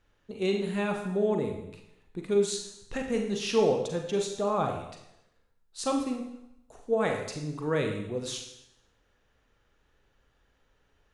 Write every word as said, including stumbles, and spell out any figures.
in half mourning because Pepin the Short had just died. Something quiet in grey was